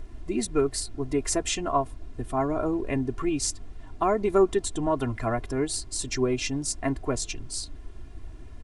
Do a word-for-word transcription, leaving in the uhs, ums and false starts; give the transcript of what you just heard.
These books, with the exception of The Pharaoh and the Priest, are devoted to modern characters, situations, and questions.